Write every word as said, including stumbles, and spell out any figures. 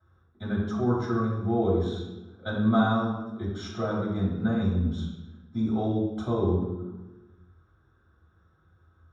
in a torturing voice, and mouthed extravagant names. The old toad